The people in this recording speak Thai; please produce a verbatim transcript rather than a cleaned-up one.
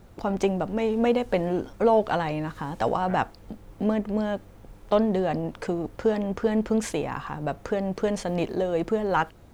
ความจริงแบบไม่ไม่ได้เป็นโรคอะไรนะคะแต่ว่าแบบเมื่อเมื่อต้นเดือนคือเพื่อนเพื่อนเพิ่งเสียค่ะแบบเพื่อนเพื่อนสนิทเลยเพื่อนรัก